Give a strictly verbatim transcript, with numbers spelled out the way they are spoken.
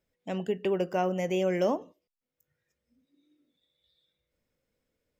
നമുക്ക് ഇട്ട് കൊടുക്കാവുന്നതേ ഉള്ളൂ.